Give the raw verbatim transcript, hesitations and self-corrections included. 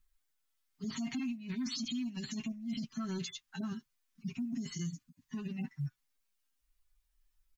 The second university and the second music college are the campuses of Saganaka.